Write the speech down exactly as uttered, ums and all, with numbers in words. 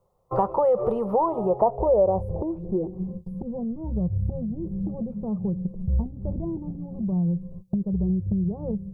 Какое приволье, какое роскошье! Всего много, все есть, чего душа хочет. А никогда она не улыбалась, никогда не смеялась.